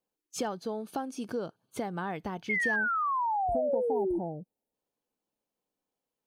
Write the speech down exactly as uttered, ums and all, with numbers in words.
教宗方济各在马耳大之家通过话筒